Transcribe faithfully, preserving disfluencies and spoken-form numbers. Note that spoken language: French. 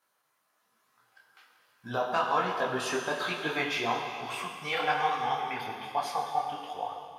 La parole est à Monsieur Patrick Devedjian, pour soutenir l'amendement numéro trois cent trente-trois.